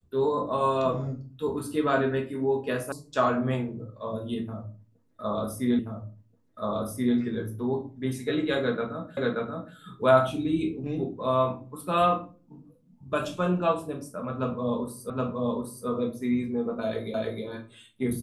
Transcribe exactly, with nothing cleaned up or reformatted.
तो अ, हाँ। तो उसके बारे में कि वो कैसा चार्मिंग अ, ये था अ, सीरियल था अ, सीरियल किलर। तो वो बेसिकली क्या करता था क्या करता था वो एक्चुअली वो, हुँ। अ, उसका बचपन का उसने मतलब अ, उस मतलब अ, उस वेब सीरीज में बताया गया गया है कि